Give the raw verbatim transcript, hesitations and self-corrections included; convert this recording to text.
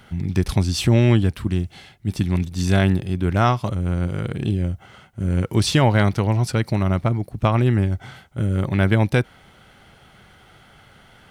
des transitions, il y a tous les métiers du monde du design et de l'art. Euh, et euh, euh, aussi, en réinterrogeant, c'est vrai qu'on n'en a pas beaucoup parlé, mais euh, on avait en tête